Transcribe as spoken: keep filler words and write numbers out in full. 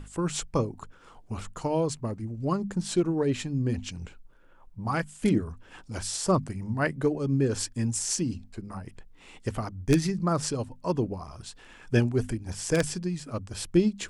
first spoke was caused by the one consideration mentioned, my fear that something might go amiss in C tonight if I busied myself otherwise than with the necessities of the speech